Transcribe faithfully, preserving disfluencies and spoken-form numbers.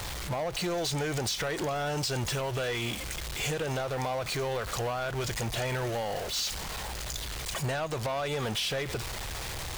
Molecules move in straight lines until they hit another molecule or collide with the container walls. Now the volume and shape